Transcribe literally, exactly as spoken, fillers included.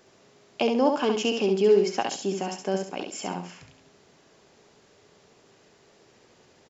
and no country can deal with such disasters by itself.